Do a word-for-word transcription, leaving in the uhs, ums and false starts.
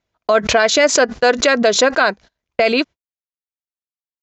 अठराशें सत्तरच्या दशकांत टेलिफोन